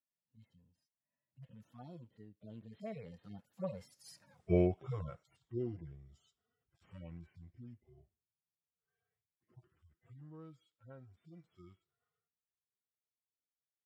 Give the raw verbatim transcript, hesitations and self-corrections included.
Visions. Confined to David's areas like forests. Or cats, buildings, towns and people. Cameras and sensors